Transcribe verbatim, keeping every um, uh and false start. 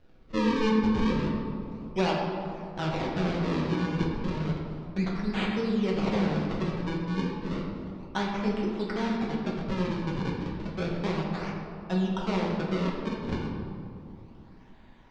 Well, okay. Because three years old, I take it for granted. The facts and cold.